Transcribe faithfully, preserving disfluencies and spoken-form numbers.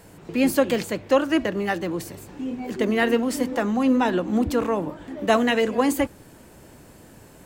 Pienso que el sector de terminal de buses, el terminal de buses está muy malo, mucho robo, da una vergüenza.